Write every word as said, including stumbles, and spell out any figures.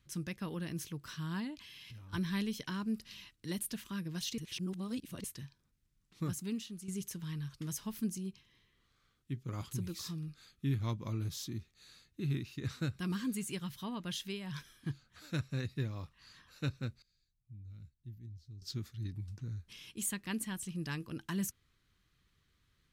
zum Bäcker oder ins Lokal ja. an Heiligabend. Letzte Frage, was steht auf der Liste? Was wünschen Sie sich zu Weihnachten? Was hoffen Sie ich brauch zu nichts. bekommen? Ich habe alles. Ich, ich, ja. Da machen Sie es Ihrer Frau aber schwer. Ja. Nein, ich bin so zufrieden. Ich sage ganz herzlichen Dank und alles Gute.